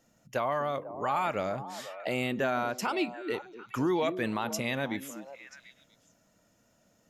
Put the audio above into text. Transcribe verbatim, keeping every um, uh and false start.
Dara Rada. And uh, Tommy grew up in Montana before.